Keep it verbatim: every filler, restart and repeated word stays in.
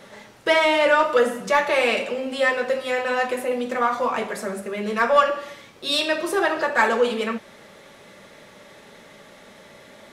Pero pues ya que un día no tenía nada que hacer en mi trabajo, hay personas que venden Avon, y me puse a ver un catálogo y vieron